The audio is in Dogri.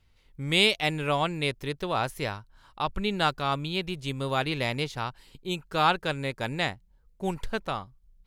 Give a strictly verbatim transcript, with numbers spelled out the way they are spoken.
में एनरॉन नेतृत्व आसेआ अपनी नाकामियें दी जिम्मेवारी लैने शा इन्कार करने कन्नै कुंठत आं।